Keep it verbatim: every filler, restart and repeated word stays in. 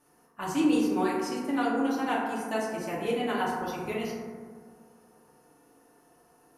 Asimismo, existen algunos anarquistas que se adhieren a las posiciones